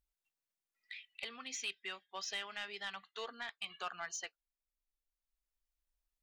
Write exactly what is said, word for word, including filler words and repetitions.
El municipio posee una vida nocturna en torno al sector.